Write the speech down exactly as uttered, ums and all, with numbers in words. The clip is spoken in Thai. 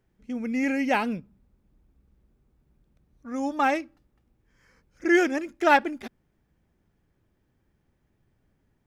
พี่วันนี้หรือยังรู้ไหมเรื่องนั้นกลายเป็น